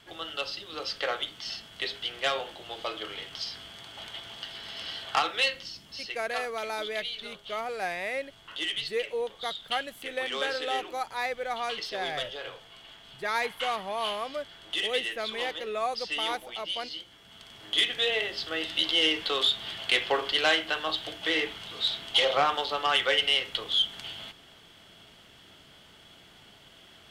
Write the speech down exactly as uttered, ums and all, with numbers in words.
Recomendasius als cravits que espingaven com faldriolets. Almenys करे वाला व्यक्ति कहलनि जे ओ कखन सिलेंडर लऽ कऽ आबि रहल छै, जाहिसँ हम ओहि समयक लग पास अपन Dirbes mai filhetos, que fortilaita mas pupetos, que ramos amai vainetos.